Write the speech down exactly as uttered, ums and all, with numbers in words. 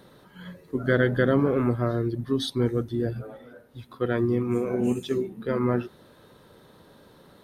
rugaragaramo umuhanzi Bruce Melody yayikoranye mu buryo bw'amajwi.